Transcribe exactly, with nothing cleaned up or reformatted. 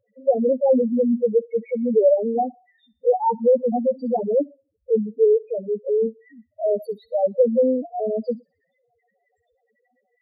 America link में description में दे रहा हूँ, तो आप लोग यहाँ पे जाने सब्सक्राइब कर दें।